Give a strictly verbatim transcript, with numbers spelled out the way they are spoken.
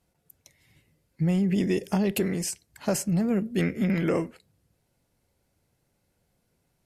Maybe the alchemist has never been in love.